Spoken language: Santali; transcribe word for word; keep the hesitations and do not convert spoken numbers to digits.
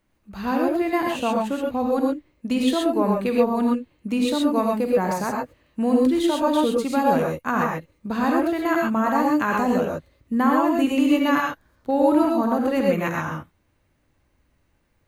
ᱵᱷᱟᱨᱚᱛ ᱨᱮᱱᱟᱜ ᱥᱚᱝᱥᱚᱫ ᱵᱷᱚᱵᱚᱱ, ᱫᱤᱥᱚᱢ ᱜᱚᱢᱠᱮ ᱵᱷᱚᱵᱚᱱ, ᱫᱤᱥᱚᱢ ᱜᱚᱢᱠᱮ ᱯᱨᱟᱥᱟᱫ, ᱢᱚᱱᱛᱨᱤ ᱥᱚᱵᱷᱟ ᱥᱚᱪᱤᱵᱟᱞᱚᱭ ᱟᱨ ᱵᱷᱟᱨᱚᱛ ᱨᱮᱱᱟᱜ ᱢᱟᱨᱟᱝ ᱟᱫᱟᱞᱚᱛ ᱱᱟᱣᱟ ᱫᱤᱞᱞᱤ ᱨᱮᱱᱟᱜ ᱯᱳᱣᱨᱚ ᱦᱚᱱᱚᱛ ᱨᱮ ᱢᱮᱱᱟᱜᱼᱟ ᱾